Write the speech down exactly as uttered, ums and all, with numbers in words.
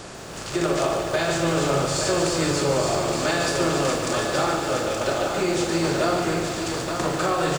get a, a bachelor's or associate's or a master's or a doctor, a PhD, a doctorate from college.